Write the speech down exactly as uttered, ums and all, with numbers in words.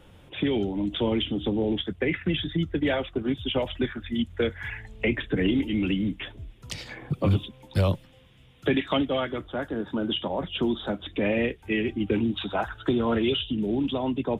Und zwar ist man sowohl auf der technischen Seite wie auch auf der wissenschaftlichen Seite extrem im Lead. Also, ja. Vielleicht kann ich da auch sagen, ich meine, der Startschuss hat es gegeben in den neunzehnhundertsechziger Jahren, erste Mondlandung